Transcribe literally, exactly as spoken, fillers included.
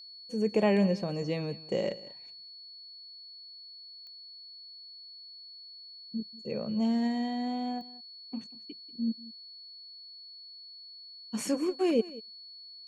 続けられるんでしょうね、ジムって。ですよね。うん。あ、すごい。